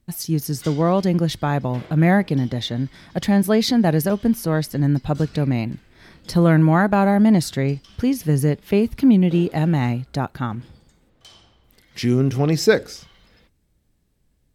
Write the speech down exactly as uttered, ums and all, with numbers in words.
uses the World English Bible, American Edition, a translation that is open source and in the public domain. To learn more about our ministry, please visit faith community m a dot com. June twenty-sixth.